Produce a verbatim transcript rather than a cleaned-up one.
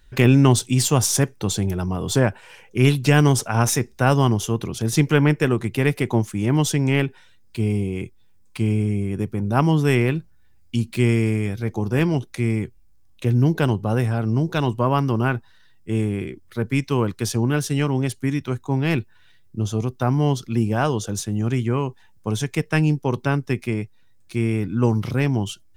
que Él nos hizo aceptos en el amado. O sea, Él ya nos ha aceptado a nosotros. Él simplemente lo que quiere es que confiemos en Él, que, que dependamos de Él y que recordemos que, que Él nunca nos va a dejar, nunca nos va a abandonar. Eh, repito, el que se une al Señor, un espíritu es con Él. Nosotros estamos ligados al Señor y yo. Por eso es que es tan importante que, que lo honremos